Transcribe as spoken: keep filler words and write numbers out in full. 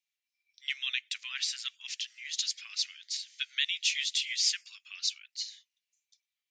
Mnemonic devices are often used as passwords, but many choose to use simpler passwords.